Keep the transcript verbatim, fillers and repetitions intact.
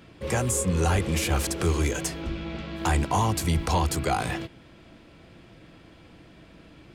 ganzen Leidenschaft berührt. Ein Ort wie Portugal.